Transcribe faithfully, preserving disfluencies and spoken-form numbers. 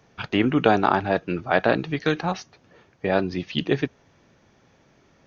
Nachdem du deine Einheiten weiterentwickelt hast, werden sie viel effizienter.